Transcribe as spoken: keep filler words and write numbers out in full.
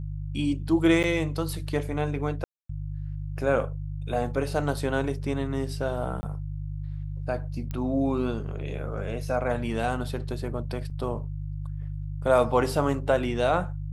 ¿Y tú crees entonces que al final de cuentas, claro, las empresas nacionales tienen esa, esa actitud, eh, esa realidad, ¿no es cierto? Ese contexto, claro, por esa mentalidad.